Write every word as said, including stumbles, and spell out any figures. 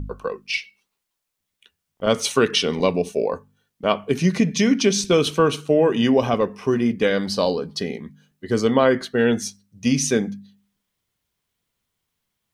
approach. That's friction, level four. Now, if you could do just those first four, you will have a pretty damn solid team. Because in my experience, decent